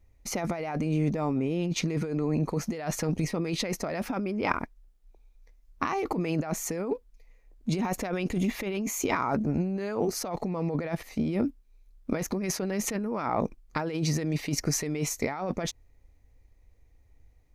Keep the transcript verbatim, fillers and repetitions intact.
ser avaliada individualmente, levando em consideração principalmente a história familiar. A recomendação de rastreamento diferenciado, não só com mamografia, mas com ressonância anual, além de exame físico semestral, a partir